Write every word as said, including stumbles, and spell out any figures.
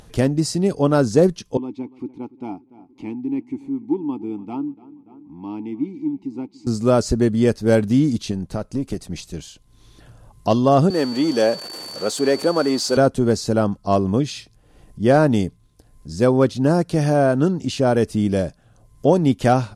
kendisini ona zevç olacak fıtratta kendine küfü bulmadığından manevi imtizaçsızlığa sebebiyet verdiği için tatlik etmiştir. Allah'ın emriyle Resul-i Ekrem aleyhissalatu vesselam almış, yani zevvecnâkehâ'nın işaretiyle o nikah